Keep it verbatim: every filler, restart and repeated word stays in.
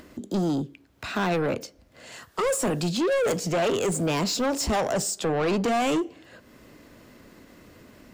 E, pirate. Also, did you know that today is National Tell a Story Day?